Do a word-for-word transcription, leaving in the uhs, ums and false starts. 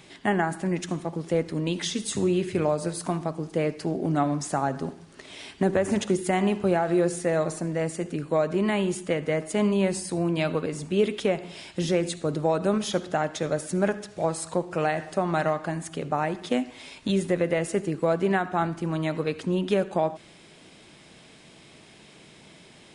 na Nastavničkom fakultetu u Nikšiću i Filozofskom fakultetu u Novom Sadu. Na pesničkoj sceni pojavio se osamdesetih godina i iz te decenije su njegove zbirke Žeć pod vodom, Šaptačeva smrt, Poskok, Leto, Marokanske bajke. Iz devedesetih godina pamtimo njegove knjige Kop